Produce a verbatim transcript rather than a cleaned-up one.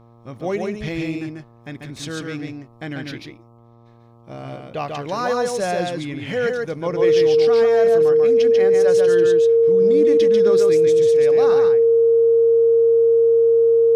avoiding pain and conserving energy. Uh, Doctor Lisle says we inherit the motivational triad from our ancient ancestors who needed to do those things to stay alive.